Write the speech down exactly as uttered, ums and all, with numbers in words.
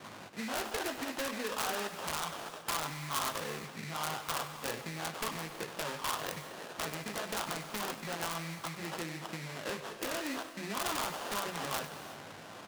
most of the people who I would pass are modders, not officers. You know, I caught my shit so hard. Like, I think I've got my point, then um, I'm pretty sure you've seen it. It's, it's not a lot of fun, like,